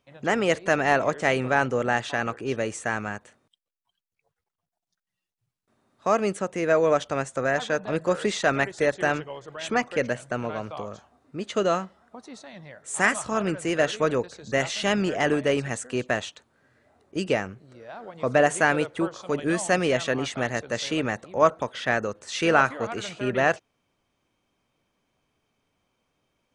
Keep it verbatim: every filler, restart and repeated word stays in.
Nem értem el atyáim vándorlásának évei számát. harminchat éve olvastam ezt a verset, amikor frissen megtértem, és megkérdeztem magamtól. Micsoda? száz harminc éves vagyok, de semmi elődeimhez képest. Igen, ha beleszámítjuk, hogy ő személyesen ismerhette Sémet, Arpaksádot, Sélákot és Hébert,